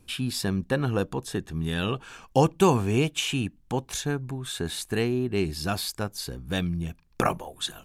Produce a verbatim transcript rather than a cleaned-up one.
jsem tenhle pocit měl, o to větší potřebu se strejdy zastat se ve mně probouzel.